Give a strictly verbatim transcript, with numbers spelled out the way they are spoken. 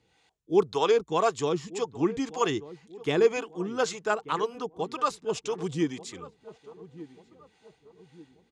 ওর দলের করা জয়সূচক গোলটির পরে ক্যালেবের উল্লাসই তার আনন্দ কতটা স্পষ্ট বুঝিয়ে দিচ্ছিল।